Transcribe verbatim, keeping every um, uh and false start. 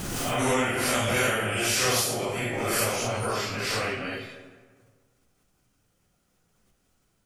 I'm going to become bitter and distrustful of people that else one person betrayed me.